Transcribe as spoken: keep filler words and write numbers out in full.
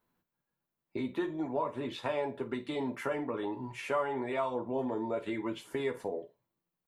He didn't want his hand to begin trembling, showing the old woman that he was fearful.